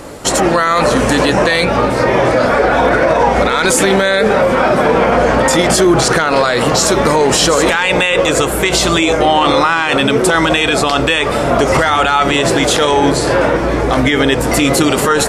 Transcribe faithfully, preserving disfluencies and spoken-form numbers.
Two rounds, you did your thing. But honestly, man, T two just kind of like, he just took the whole show. Skynet is officially online and them Terminators on deck. The crowd obviously chose. I'm giving it to T two. The first